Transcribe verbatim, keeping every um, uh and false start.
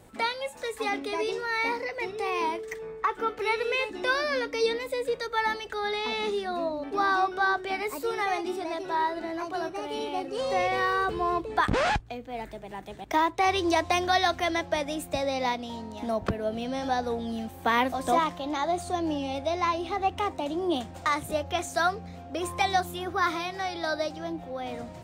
tan especial que vino a R M Tech a comprarme todo lo que yo necesito para mi colegio. Wow, papi, eres una bendición de padre, no puedo creer. Te amo, pa. Espérate, espérate, espérate. Katherine, ya tengo lo que me pediste de la niña. No, pero a mí me ha dado un infarto. O sea, que nada de eso es mío, es de la hija de Katherine. Así es que son, viste los hijos ajenos y lo de ellos en cuero.